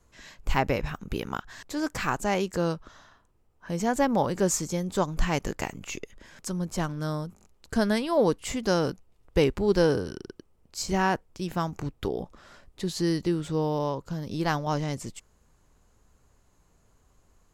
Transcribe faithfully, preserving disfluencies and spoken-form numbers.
台北旁边嘛，就是卡在一个很像在某一个时间状态的感觉。怎么讲呢？可能因为我去的北部的其他地方不多，就是例如说可能宜兰我好像也只去